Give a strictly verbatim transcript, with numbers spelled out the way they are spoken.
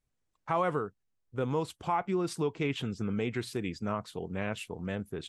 However, the most populous locations in the major cities, Knoxville, Nashville, Memphis,